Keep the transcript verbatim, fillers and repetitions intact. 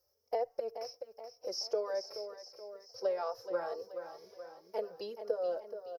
epic, epic historic, historic playoff run, run, run and beat the